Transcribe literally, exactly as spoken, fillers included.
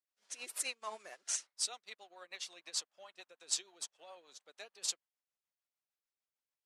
D C moment. Some people were initially disappointed that the zoo was closed, but that dis